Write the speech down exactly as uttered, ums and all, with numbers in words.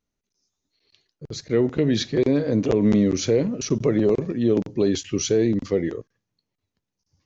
Es creu que visqué entre el Miocè superior i el Plistocè inferior.